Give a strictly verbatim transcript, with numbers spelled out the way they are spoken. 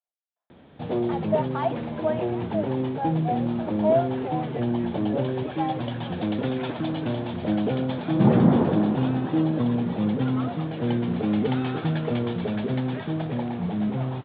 At the highest point of the whole